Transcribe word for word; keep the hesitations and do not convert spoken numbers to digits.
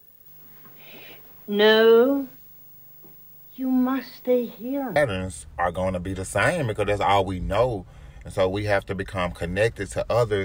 No. You must stay here. Patterns are going to be the same because that's all we know. And so we have to become connected to others